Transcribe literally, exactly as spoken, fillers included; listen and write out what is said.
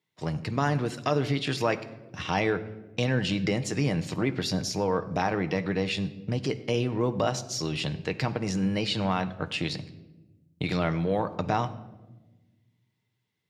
When combined with other features like higher energy density and three percent slower battery degradation, make it a robust solution that companies nationwide are choosing. You can learn more about